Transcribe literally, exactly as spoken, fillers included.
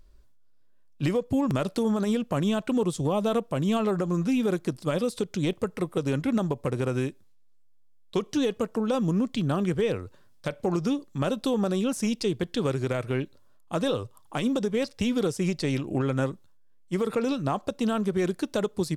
Liverpool மருத்துவமனையில் பணியாற்றும் ஒரு சுகாதார பணியாளரிடமிருந்து இவருக்கு வைரஸ் தொற்று ஏற்பட்டிருக்கிறது என்று நம்பப்படுகிறது. தொற்று ஏற்பட்டுள்ள முன்னூற்றி நான்கு பேர் தற்பொழுது மருத்துவமனையில் சிகிச்சை பெற்று வருகிறார்கள். அதில் ஐம்பது பேர் தீவிர சிகிச்சையில் உள்ளனர். இவர்களில் நாற்பத்தி நான்கு பேருக்கு தடுப்பூசி